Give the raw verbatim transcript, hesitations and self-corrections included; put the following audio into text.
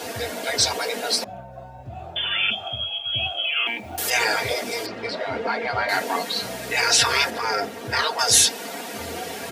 Like somebody must. Yeah, it, it, it's good. Like, like I promise. Yeah, so I'm, uh, that was.